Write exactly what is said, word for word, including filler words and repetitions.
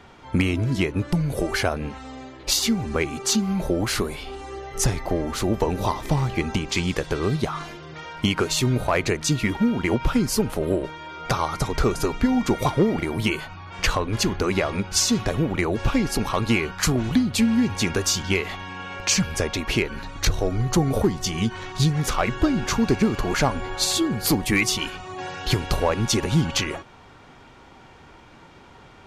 绵延东湖山，秀美金湖水。在古蜀文化发源地之一的德阳，一个胸怀着基于物流配送服务，打造特色标准化物流业，成就德阳现代物流配送行业主力军愿景的企业，正在这片重装汇集、因材辈出的热土上迅速崛起，用团结的意志